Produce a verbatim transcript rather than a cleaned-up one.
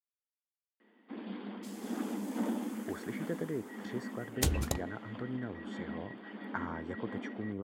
Uslyšíte tedy tři skladby od Jana Antonína Lucyho a jako tečku